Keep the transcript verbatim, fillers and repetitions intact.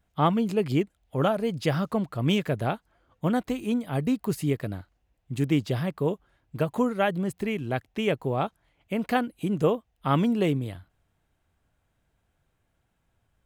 ᱟᱢ ᱤᱧ ᱞᱟᱹᱜᱤᱫ ᱚᱲᱟᱜ ᱨᱮ ᱡᱟᱦᱟᱸ ᱠᱚᱢ ᱠᱟᱹᱢᱤ ᱟᱠᱟᱫᱟ ᱚᱱᱟᱛᱮ ᱤᱧ ᱟᱹᱰᱤᱧ ᱠᱩᱥᱤ ᱟᱠᱟᱱᱟ ᱾ ᱡᱩᱫᱤ ᱡᱟᱦᱟᱸᱭ ᱠᱚ ᱜᱟᱹᱠᱷᱩᱲ ᱨᱟᱡᱽᱢᱤᱥᱛᱨᱤ ᱞᱟᱹᱠᱛᱤ ᱟᱠᱚᱣᱟ ᱮᱱᱠᱷᱟᱱ ᱤᱧ ᱫᱚ ᱟᱢᱤᱧ ᱞᱟᱹᱭ ᱢᱮᱭᱟ ᱾